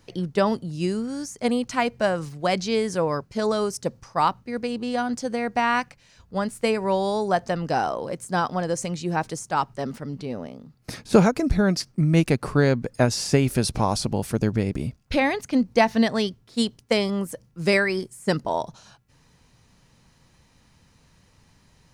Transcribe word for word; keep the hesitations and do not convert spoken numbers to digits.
You don't use any type of wedges or pillows to prop your baby onto their back. Once they roll, let them go. It's not one of those things you have to stop them from doing. So how can parents make a crib as safe as possible for their baby? Parents can definitely keep things very simple.